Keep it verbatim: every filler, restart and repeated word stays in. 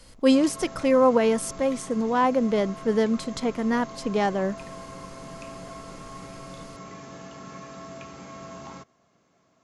We used to clear away a space in the wagon bed for them to take a nap together.